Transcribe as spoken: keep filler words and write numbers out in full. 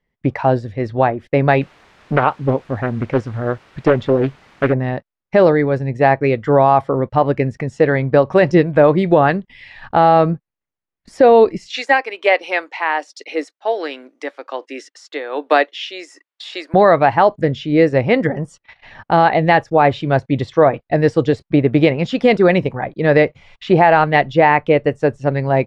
because of his wife. They might not vote for him because of her, potentially. Like in the Hillary wasn't exactly a draw for Republicans considering Bill Clinton, though he won. Um, so she's not going to get him past his polling difficulties, Stu, but she's she's more of a help than she is a hindrance. Uh, and that's why she must be destroyed. And this will just be the beginning. And she can't do anything right. You know, that she had on that jacket that said something like,